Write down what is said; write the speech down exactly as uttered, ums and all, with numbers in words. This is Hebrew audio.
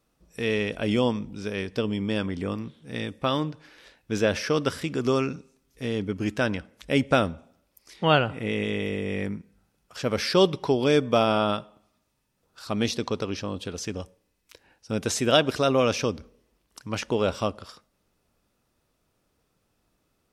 היום זה יותר מ-מאה מיליון פאונד, וזה השוד הכי גדול בבריטניה, אי פעם. וואלה. עכשיו, השוד קורה בחמש דקות הראשונות של הסדרה. זאת אומרת, הסדרה היא בכלל לא על השוד, מה שקורה אחר כך.